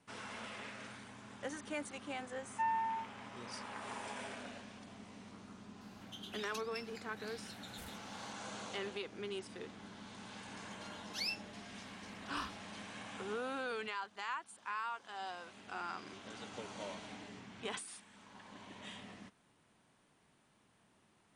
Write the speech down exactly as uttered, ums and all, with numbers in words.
This is Kansas City, Kansas? Yes. And now we're going to eat tacos and Vietnamese food. Ooh, now that's out of, um... There's a faux pas. Yes.